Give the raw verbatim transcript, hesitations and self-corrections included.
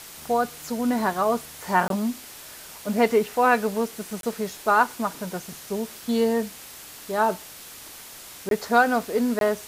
Komfortzone herauszerren. Und hätte ich vorher gewusst, dass es so viel Spaß macht und dass es so viel ja, Return of Invest